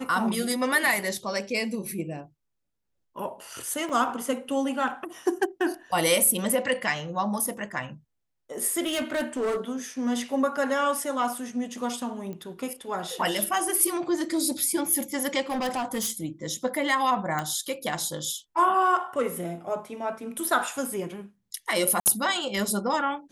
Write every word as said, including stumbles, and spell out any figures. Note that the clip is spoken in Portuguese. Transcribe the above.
Há Epá, mil e uma maneiras, qual é que é a dúvida? oh, sei lá, por isso é que estou a ligar. Olha, é assim, mas é para quem? O almoço é para quem? Seria para todos, mas com bacalhau, sei lá, se os miúdos gostam muito. O que é que tu Olha, achas? faz assim uma coisa que eles apreciam de certeza que é com batatas fritas. Bacalhau à Brás, o que é que achas? Ah, pois é, ótimo, ótimo. Tu sabes fazer? Ah, eu faço bem, eles adoram.